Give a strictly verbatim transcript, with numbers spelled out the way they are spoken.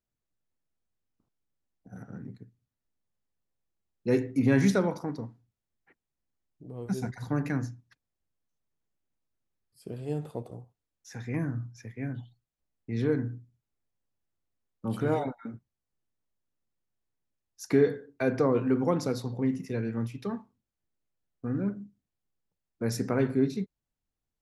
Il vient juste d'avoir trente ans. Bah, ah, c'est en quatre-vingt-quinze. C'est rien, trente ans. C'est rien, c'est rien. Il est jeune. Donc là, parce que, attends, LeBron, ça, son premier titre, il avait vingt-huit ans. vingt-neuf. Bah, c'est pareil que Yoshi.